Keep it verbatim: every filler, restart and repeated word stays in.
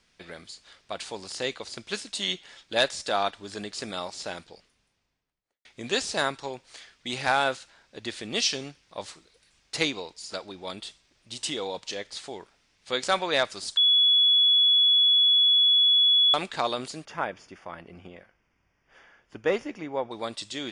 diagrams, but for the sake of simplicity, let's start with an X M L sample. In this sample, we have a definition of tables that we want D T O objects for. For example, we have the some columns and types defined in here. So basically what we want to do